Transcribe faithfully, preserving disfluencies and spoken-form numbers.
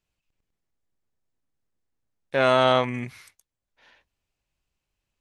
Am,